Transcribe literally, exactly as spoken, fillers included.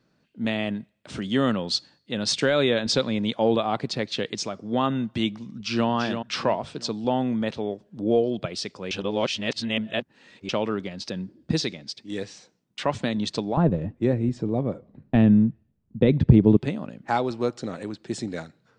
man, for urinals in Australia, and certainly in the older architecture, it's like one big giant John, trough. It's a long metal wall, basically, to the wash nets and then shoulder against and piss against. Yes. Trough man used to lie there. Yeah, he used to love it. And begged people to pee on him. How was work tonight? It was pissing down.